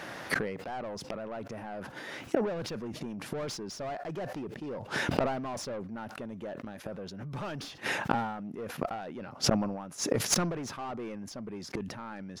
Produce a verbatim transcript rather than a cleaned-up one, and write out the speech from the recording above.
create battles, but I like to have, you know, relatively themed forces. So I, I get the appeal, but I'm also not going to get my feathers in a bunch um, if, uh, you know, someone wants, if somebody's hobby and somebody's good time is